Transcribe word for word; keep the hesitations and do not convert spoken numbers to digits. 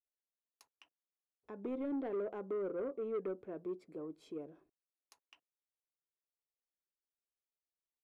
Abiriyo ndalo aboro iyudo prabich gi auchiel.